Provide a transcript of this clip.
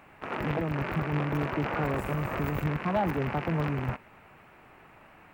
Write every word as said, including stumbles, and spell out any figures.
Vediamo come di questa conosco questo cavallo, è un pato molino.